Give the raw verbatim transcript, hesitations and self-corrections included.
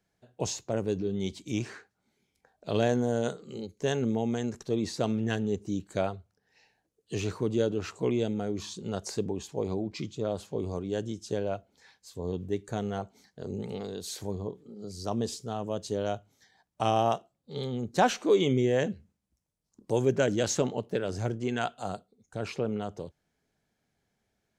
ospravedlniť ich, len ten moment, ktorý sa mňa netýka, že chodia do školy a majú nad sebou svojho učiteľa, svojho riaditeľa, svojho dekana, svojho zamestnávateľa. A ťažko im je povedať, ja som odteraz hrdina a kašlem na to.